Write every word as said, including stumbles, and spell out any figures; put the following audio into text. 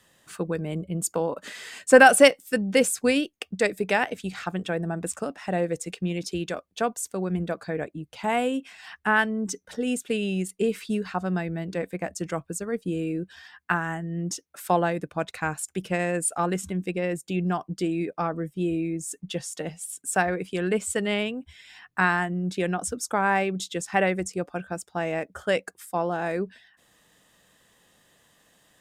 for women in sport. So that's it for this week. Don't forget, if you haven't joined the members club, head over to community dot jobs for women dot co dot uk, and please please, if you have a moment, don't forget to drop us a review and follow the podcast, because our listening figures do not do our reviews justice. So if you're listening and you're not subscribed, just head over to your podcast player, click follow.